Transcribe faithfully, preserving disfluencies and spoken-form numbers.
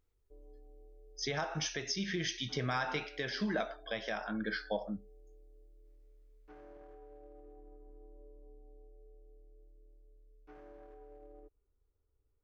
Sie hatten spezifisch die Thematik der Schulabbrecher angesprochen.